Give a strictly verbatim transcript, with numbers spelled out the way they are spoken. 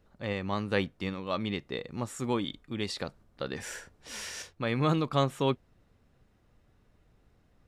えー、漫才っていうのが見れて、まあ、すごい嬉しかったです。まあ、エムワン の感想